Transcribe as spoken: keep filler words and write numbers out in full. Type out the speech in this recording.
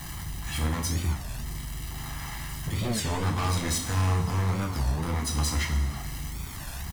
Ich war ganz sicher. Ich ließ Fiona Basilisk da und alle Leute ins Wasser schwimmen.